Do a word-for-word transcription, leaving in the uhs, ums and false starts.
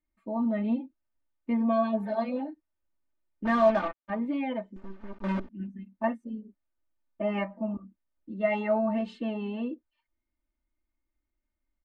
forno ali. Fiz uma lasanha. Não, não, caseira. Fiz uma lasanha caseira. É, com... E aí eu recheei.